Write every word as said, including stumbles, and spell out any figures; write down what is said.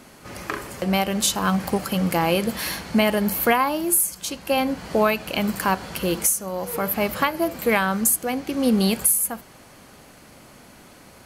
Meron siyang cooking guide. Meron fries, chicken, pork, and cupcakes. So, for five hundred grams, twenty minutes.